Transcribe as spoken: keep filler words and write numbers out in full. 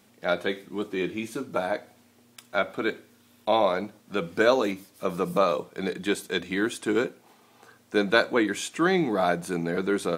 I take with the adhesive back, I put it on the belly of the bow, and it just adheres to it. Then that way your string rides in there. There's a,